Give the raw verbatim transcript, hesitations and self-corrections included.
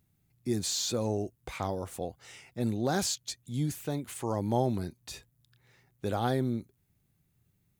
is so powerful. And lest you think for a moment that I'm